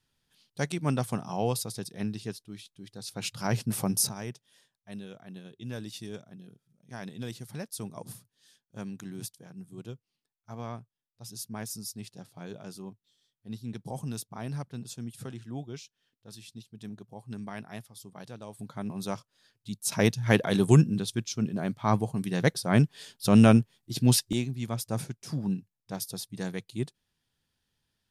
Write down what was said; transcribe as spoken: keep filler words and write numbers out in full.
Da geht man davon aus, dass letztendlich jetzt durch, durch das Verstreichen von Zeit eine, eine, innerliche, eine, ja, eine innerliche Verletzung aufgelöst ähm, werden würde. Aber das ist meistens nicht der Fall. Also wenn ich ein gebrochenes Bein habe, dann ist für mich völlig logisch, dass ich nicht mit dem gebrochenen Bein einfach so weiterlaufen kann und sage, die Zeit heilt alle Wunden, das wird schon in ein paar Wochen wieder weg sein, sondern ich muss irgendwie was dafür tun, dass das wieder weggeht.